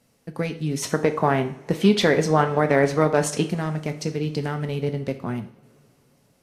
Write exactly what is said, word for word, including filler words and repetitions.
A great use for Bitcoin. The future is one where there is robust economic activity denominated in Bitcoin.